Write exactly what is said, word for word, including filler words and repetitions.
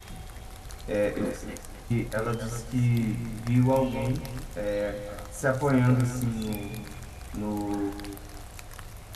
É, eu, ela disse que viu alguém é, se apoiando assim no,